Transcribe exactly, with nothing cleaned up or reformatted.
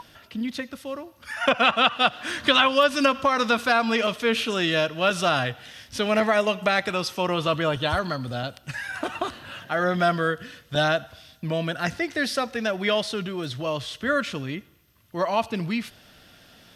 Can you take the photo? Because I wasn't a part of the family officially yet, was I? So whenever I look back at those photos, I'll be like, yeah, I remember that. I remember that moment. I think there's something that we also do as well spiritually, where often we